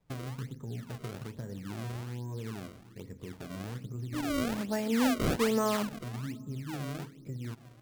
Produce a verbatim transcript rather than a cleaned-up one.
así como un paso de ruta del bio de el que produce el bio, Buenísimo. Y el bio es bien